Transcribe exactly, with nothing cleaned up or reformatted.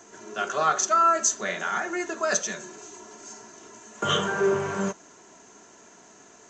The clock starts when I read the question.